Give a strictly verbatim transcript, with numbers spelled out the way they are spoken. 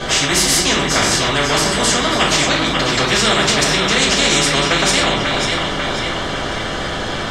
Attiva esse sino, cara, senão o negócio não funciona não. Ativa aí, então tô avisando, ativa esse trem direitinho aí, senão você vai estar sem onda.